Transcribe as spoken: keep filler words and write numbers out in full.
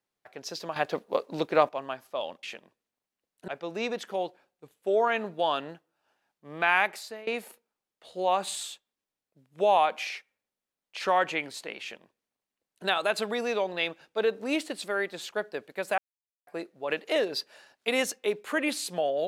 system. I had to look it up on my phone. I believe it's called the four in one MagSafe Plus Watch Charging Station. Now, that's a really long name, but at least it's very descriptive because that's exactly what it is. It is a pretty small